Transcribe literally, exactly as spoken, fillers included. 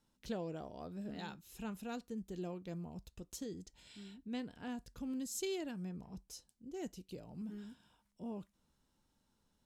klara av. Mm. Ja, framförallt inte laga mat på tid. Mm. Men att kommunicera med mat, det tycker jag om. Mm. Och